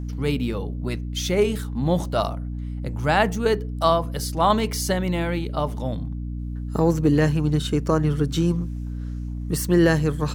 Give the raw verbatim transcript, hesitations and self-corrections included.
Radio with Sheikh Mukhtar, a graduate of Islamic Seminary of Qom. أعوذ بالله من الشيطان الرجيم. بسم الله الرحمن